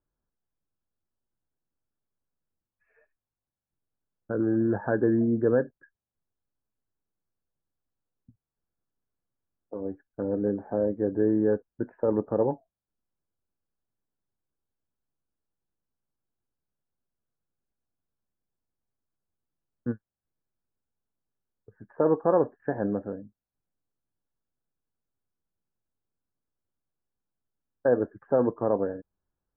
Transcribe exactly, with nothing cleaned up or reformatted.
هل الحاجة دي جماد؟ طيب هل الحاجة ديت بتشتغل بالكهرباء؟ مم. بس بتشتغل بالكهرباء بتتشحن مثلا. ايه بس بتشتغل بالكهرباء يعني.